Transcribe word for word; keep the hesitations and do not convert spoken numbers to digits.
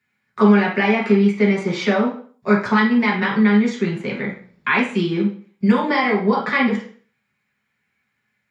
como la playa que viste en ese show, or climbing that mountain on your screensaver. I see you. No matter what kind of